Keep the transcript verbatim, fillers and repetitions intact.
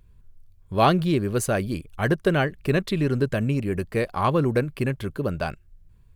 வாங்கிய விவசாயி அடுத்த நாள் கிணற்றிலிருந்து தண்ணீர் எடுக்க ஆவலுடன் கிணற்றுக்கு வந்தான்.